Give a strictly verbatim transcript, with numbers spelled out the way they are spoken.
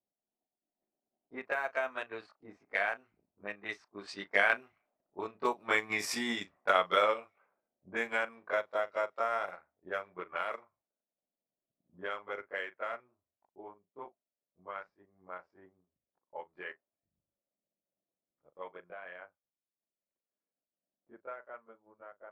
Kita akan mendiskusikan, mendiskusikan untuk mengisi tabel dengan kata-kata yang benar, yang berkaitan untuk masing-masing objek atau benda ya. Kita akan menggunakan